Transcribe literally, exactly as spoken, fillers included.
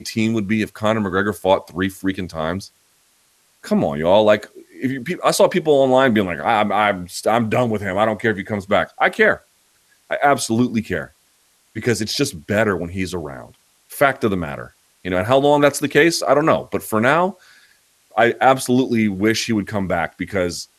nineteen would be if Conor McGregor fought three freaking times. Come on, y'all. Like, if you, I saw people online being like, I'm, I'm, I'm done with him. I don't care if he comes back. I care. I absolutely care because it's just better when he's around. Fact of the matter, you know, and how long that's the case, I don't know. But for now, I absolutely wish he would come back because